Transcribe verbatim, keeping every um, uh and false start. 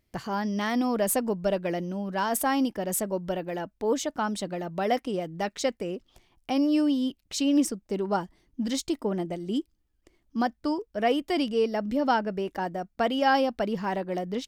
ತಹ nano ರಸಗೊಬ್ಬರಗಳನ್ನು ರಾಸಾಯನಿಕ ರಸಗೊಬ್ಬರಗಳ ಪೋಷಕಾಂಶಗಳ ಬಳಕೆಯ ದಕ್ಷತೆ ಎನ್ಯುಇ ಕ್ಷೀಣಿಸುತ್ತಿರುವ ದೃಷ್ಟಿಕೋನದಲ್ಲಿ ಮತ್ತು ರೈತರಿಗೆ ಲಭ್ಯವಾಗಬೇಕಾದ ಪರ್ಯಾಯ ಪರಿಹಾರಗಳ ದೃಷ್ಟಿಕೋನದಲ್ಲಿ